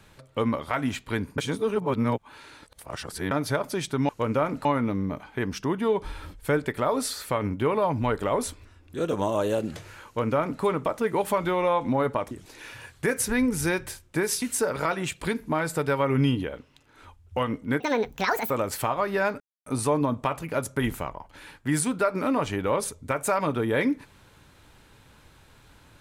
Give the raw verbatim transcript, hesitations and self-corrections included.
um, Rallye-Sprint. Ganz herzlich. Und dann im, im Studio fällt der Klaus von Dürler. Moin Klaus. Ja, da war er. Und dann kommt Patrick auch von Dürler. Moin Patrick. Deswegen sind das Vize-Rallye-Sprintmeister der Wallonie. Und nicht Klaus als Fahrer, ja, sondern Patrick als Beifahrer. Wieso das ein Unterschied ist, das sagen wir dir.